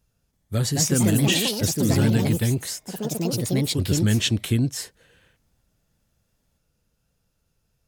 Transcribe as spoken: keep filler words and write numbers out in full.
Was ist, Was ist der, der Mensch, Mensch, dass du seiner gedenkst, und des Menschenkinds?